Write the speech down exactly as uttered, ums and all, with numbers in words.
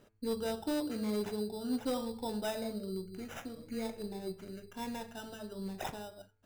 Lugha kuu inayozungumzwa huko Mbale ni Lugisu, pia inayojulikana kama Lumasaba.